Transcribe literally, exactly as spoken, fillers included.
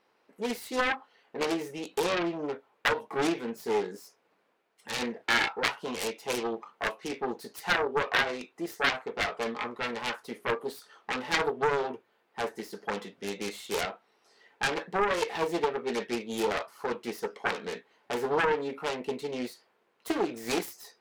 this year, and that is the airing of grievances, and uh, lacking a table of people to tell what I dislike about them, I'm going to have to focus on how the world has disappointed me this year. And boy, has it ever been a big year for disappointment, as the war in Ukraine continues to exist,